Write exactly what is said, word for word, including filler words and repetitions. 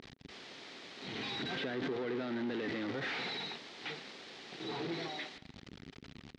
शाही पकौड़े का आनंद लेते हैं फिर।